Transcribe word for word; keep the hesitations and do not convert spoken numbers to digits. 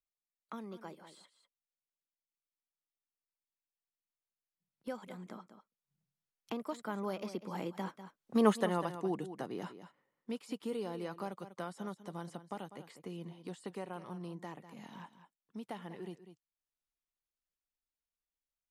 Anni Kajos. Johdanto. En koskaan lue esipuheita. Minusta ne ovat puuduttavia. Miksi kirjailija karkottaa sanottavansa paratekstiin, jos se kerran on niin tärkeää? Mitä hän yrittää?